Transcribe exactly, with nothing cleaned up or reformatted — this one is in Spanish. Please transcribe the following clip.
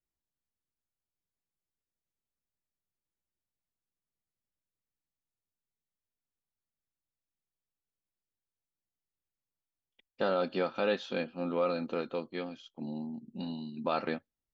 Claro, Akibahara es, es un lugar dentro de Tokio, es como un, un barrio.